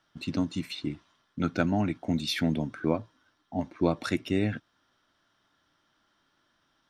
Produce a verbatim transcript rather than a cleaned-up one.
identifiés, notamment les conditions d'emploi, emploi précaire